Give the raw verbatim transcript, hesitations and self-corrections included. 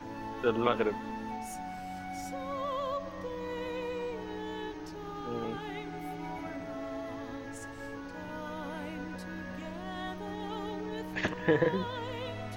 المغرب.